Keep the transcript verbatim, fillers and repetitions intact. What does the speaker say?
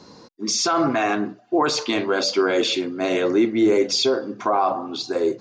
In some men, foreskin restoration may alleviate certain problems they